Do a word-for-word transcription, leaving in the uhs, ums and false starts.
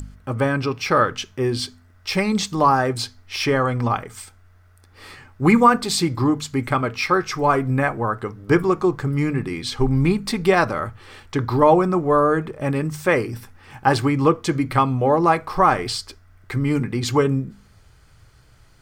Evangel Church is Changed Lives, Sharing Life. We want to see groups become a church-wide network of biblical communities who meet together to grow in the Word and in faith as we look to become more like Christ, communities where